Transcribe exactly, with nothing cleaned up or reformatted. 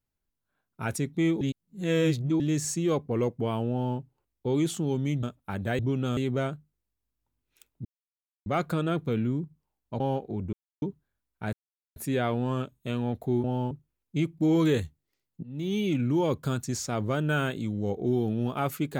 àti pé ó lè gbé sí ọ̀pọ̀lọpọ̀ àwọn orísun omi àdáyébá àdáyébá. Bákan náà pẹ̀lú àwọn òdòdó àti àwọn ẹranko wọn. Ipò rẹ̀ ní ìlú ọ̀kan ti savanna ìwọ̀ oòrùn Áfíríkà